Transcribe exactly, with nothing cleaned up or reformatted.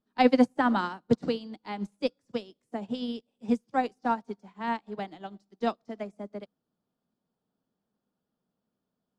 over the summer between um, six weeks. So he his throat started to hurt. He went along to the doctor. They said that it